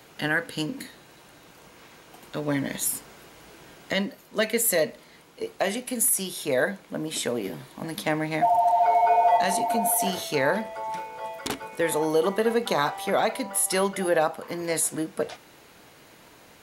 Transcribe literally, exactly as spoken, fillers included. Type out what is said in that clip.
and our pink awareness. And like I said, as you can see here, let me show you on the camera here. As you can see here, there's a little bit of a gap here. I could still do it up in this loop, but